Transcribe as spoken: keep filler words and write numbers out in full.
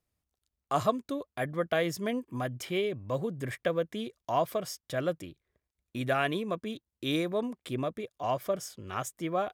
अहं तु अड्वटैस्मेण्ट् मध्ये बहु दृष्टवती आफर्स् चलति इदानीमपि एवं किमपि आफर्स् नास्ति वा